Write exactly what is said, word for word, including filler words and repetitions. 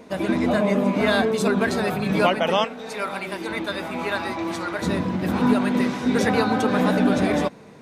La organización ETA decidiera disolverse definitivamente. ¿Cuál, perdón? Si la organización ETA decidiera disolverse definitivamente, ¿no sería mucho más fácil conseguir eso?